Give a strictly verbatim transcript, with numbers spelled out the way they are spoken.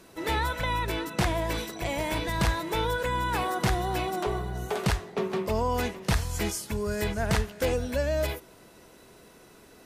Hoy si suena el teléfono